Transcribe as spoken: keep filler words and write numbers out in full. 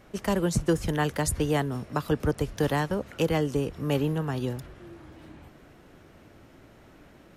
El cargo institucional castellano bajo el protectorado era el de merino mayor.